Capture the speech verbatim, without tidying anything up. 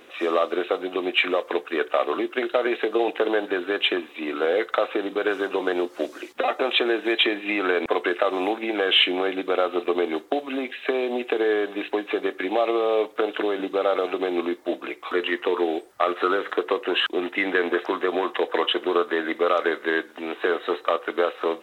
fie la adresa de domiciliu a proprietarului, prin care îi se dă un termen de zece zile ca să elibereze domeniul public. Dacă în cele zece zile proprietarul nu vine și nu eliberează domeniul public, se emite dispoziție de primar pentru eliberarea domeniului public. Legitorul a înțeles că totuși întindem destul de mult o procedură de eliberare, de, în sensul ăsta trebuia să